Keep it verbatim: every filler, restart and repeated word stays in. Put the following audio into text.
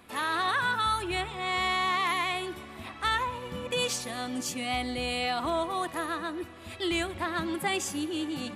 桃源，爱的圣泉流淌，流淌在心